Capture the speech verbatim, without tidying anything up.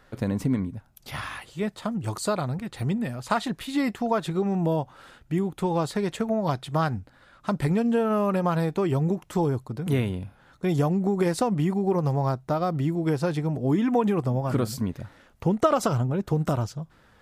되는 셈입니다. 야, 이게 참 역사라는 게 재밌네요. 사실 피지에이 투어가 지금은 뭐 미국 투어가 세계 최고인 것 같지만 한 백 년 전에만 해도 영국 투어였거든요. 예, 예. 그 영국에서 미국으로 넘어갔다가 미국에서 지금 오일머니로 넘어가는 거예요. 그렇습니다. 돈 따라서 가는 거예요. 돈 따라서.